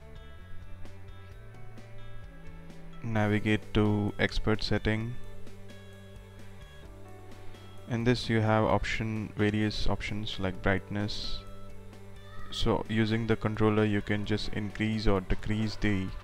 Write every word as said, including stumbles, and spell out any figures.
Navigate to expert setting. In this you have option various options like brightness. So using the controller you can just increase or decrease the